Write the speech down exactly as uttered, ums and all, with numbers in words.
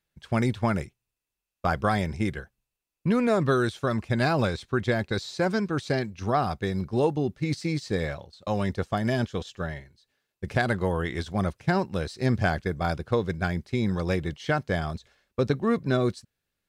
twenty twenty by Brian Heater. New numbers from Canalys project a seven percent drop in global P C sales owing to financial strains. The category is one of countless impacted by the COVID nineteen related shutdowns, but the group notes